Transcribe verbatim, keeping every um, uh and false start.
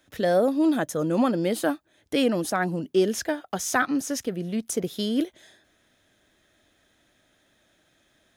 plade, hun har taget numrene med sig. Det er nogle sange, hun elsker, og sammen så skal vi lytte til det hele.